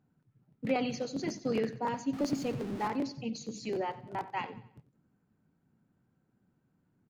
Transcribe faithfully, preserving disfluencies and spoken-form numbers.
Realizó sus estudios básicos y secundarios en su ciudad natal.